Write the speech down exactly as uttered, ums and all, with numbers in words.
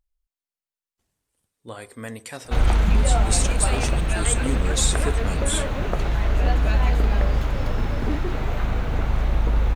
Like many Catholic codes, this translation includes numerous footnotes.